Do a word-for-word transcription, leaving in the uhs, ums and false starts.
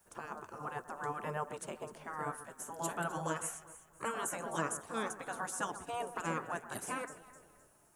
time going at the road and it'll be taken care of. It's a little bit of a less, I don't want to say less cost because we're still paying for that with the tax